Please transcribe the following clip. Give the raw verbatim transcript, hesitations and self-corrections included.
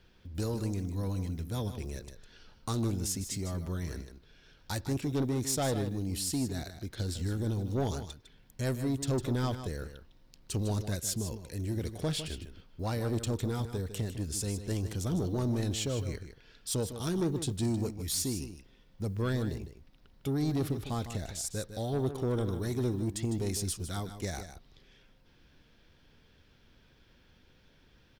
building and growing and developing it under the C T R brand. I think you're going to be excited when you see that, because you're going to want every token out there to want that smoke, and you're going to question why every token out there can't do the same thing, because I'm a one-man show here. So if I'm able to do what you see, the branding, three different podcasts that all record on a regular routine basis without gap,